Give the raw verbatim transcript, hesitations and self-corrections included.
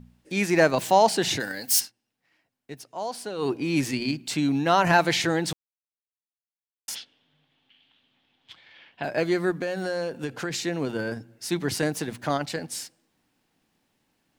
easy to have a false assurance. It's also easy to not have assurance. Have you ever been the, the Christian with a super sensitive conscience?